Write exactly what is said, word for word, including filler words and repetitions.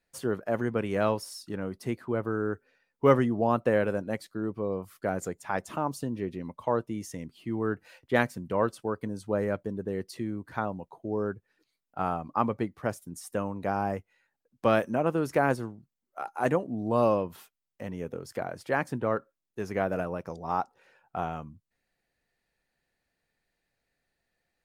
of everybody else. You know, take whoever whoever you want there to that next group of guys like Ty Thompson, J J McCarthy, Sam Heward, Jackson Dart's working his way up into there too, Kyle McCord. Um, I'm a big Preston Stone guy, but none of those guys are, I don't love any of those guys. Jackson Dart is a guy that I like a lot. Um,